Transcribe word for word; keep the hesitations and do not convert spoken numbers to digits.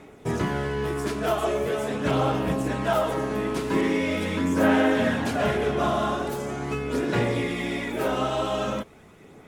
It's enough, it's enough, it's enough. Kings and vagabonds.